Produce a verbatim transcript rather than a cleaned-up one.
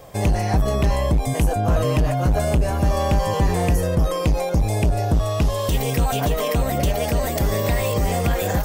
En la aftermath, ese party le corto el viaje. Keep it going, keep it going, keep it going through the night. With your body up